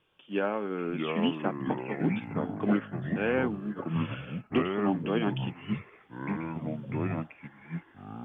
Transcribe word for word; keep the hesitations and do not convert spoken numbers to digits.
qui a euh, suivi sa propre route, comme, comme le français ou d'autres langues d'oeil hein, qui existent.